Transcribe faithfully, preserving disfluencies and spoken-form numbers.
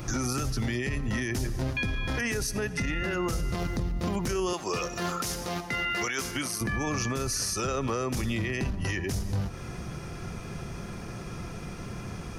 затмение. Ясно дело, в головах врет безбожно самомнение.